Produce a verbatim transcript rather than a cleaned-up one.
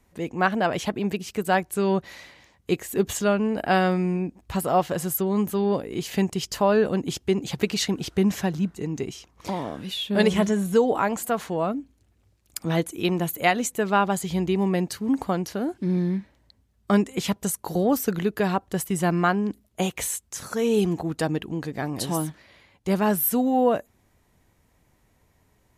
Weg machen. Aber ich habe ihm wirklich gesagt, so X Y, ähm, pass auf, es ist so und so, ich finde dich toll und ich bin, ich habe wirklich geschrieben, ich bin verliebt in dich. Oh, wie schön. Und ich hatte so Angst davor, weil es eben das Ehrlichste war, was ich in dem Moment tun konnte. Mhm. Und ich habe das große Glück gehabt, dass dieser Mann extrem gut damit umgegangen ist. Toll. Der war so